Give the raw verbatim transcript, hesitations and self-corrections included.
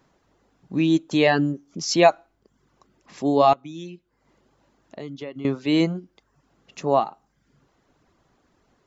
Wee Tian Siak, Foo Ah Bee, and Genevieve Chua.